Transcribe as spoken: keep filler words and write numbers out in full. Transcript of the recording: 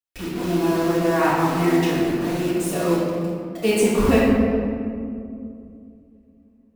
people, no matter where they're at on their journey, right? So it's equipped